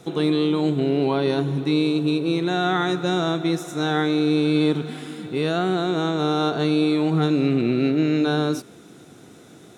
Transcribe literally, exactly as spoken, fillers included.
يضله ويهديه إلى عذاب السعير. يا أيها الناس